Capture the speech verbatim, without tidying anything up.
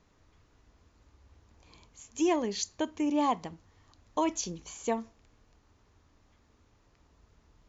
сделай что ты рядом очень все